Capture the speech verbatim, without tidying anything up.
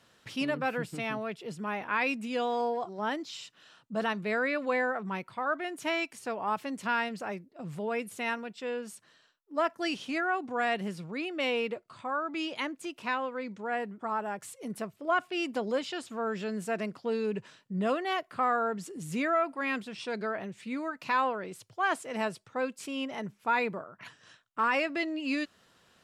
Peanut butter sandwich is my ideal lunch, but I'm very aware of my carb intake, so oftentimes I avoid sandwiches. Luckily, Hero Bread has remade carby, empty-calorie bread products into fluffy, delicious versions that include no net carbs, zero grams of sugar, and fewer calories. Plus, it has protein and fiber. I have been using